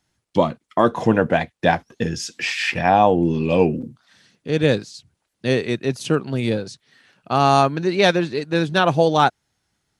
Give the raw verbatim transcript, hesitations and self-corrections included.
but our cornerback depth is shallow. It is. It it, it certainly is. Um, yeah, there's there's not a whole lot